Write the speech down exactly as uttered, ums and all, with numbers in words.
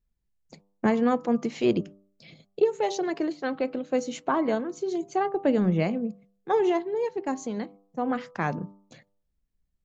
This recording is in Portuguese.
mas não a ponto de ferir. E eu fui achando aquele estranho, porque aquilo foi se espalhando. Eu disse, gente, será que eu peguei um germe? Mas o germe não ia ficar assim, né? Tão marcado.